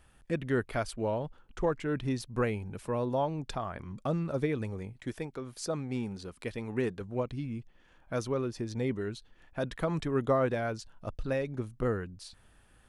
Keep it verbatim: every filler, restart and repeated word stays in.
Edgar Caswall tortured his brain for a long time, unavailingly, to think of some means of getting rid of what he, as well as his neighbors, had come to regard as a plague of birds.